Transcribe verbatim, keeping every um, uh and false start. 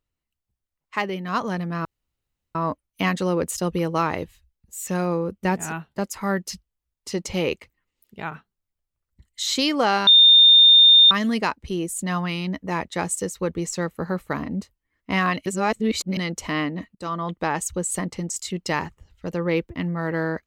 Had they not let him out, Angela would still be alive. So that's yeah. that's hard to, to take. Yeah. Sheila finally got peace knowing that justice would be served for her friend. And in two thousand ten, Donald Bess was sentenced to death for the rape and murder